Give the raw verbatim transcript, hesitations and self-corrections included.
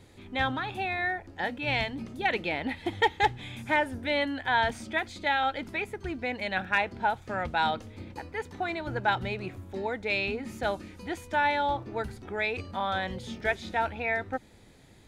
Now my hair, again, yet again, has been uh, stretched out. It's basically been in a high puff for about, at this point it was about maybe four days. So this style works great on stretched out hair.